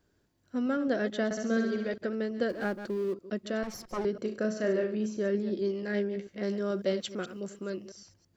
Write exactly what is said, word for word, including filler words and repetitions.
Among the adjustments it recommended are to adjust political salaries yearly in line with annual benchmark movements.